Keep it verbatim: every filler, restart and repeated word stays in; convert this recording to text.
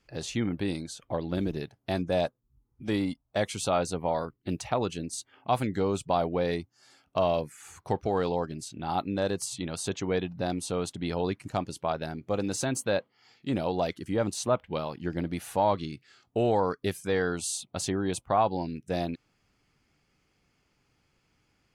as human beings are limited, and that the exercise of our intelligence often goes by way of corporeal organs, not in that it's, you know, situated them so as to be wholly encompassed by them, but in the sense that, you know, like if you haven't slept well, you're going to be foggy, or if there's a serious problem, then